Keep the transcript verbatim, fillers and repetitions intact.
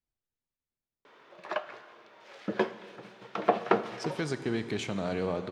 Você fez aquele questionário lá do